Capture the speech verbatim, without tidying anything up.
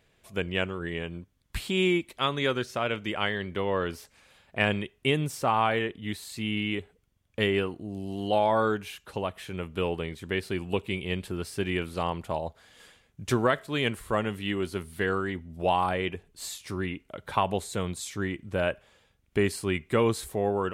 the Nyenrien peek on the other side of the iron doors, and inside you see a large collection of buildings. You're basically looking into the city of Zomtal. Directly in front of you is a very wide street, a cobblestone street that basically goes forward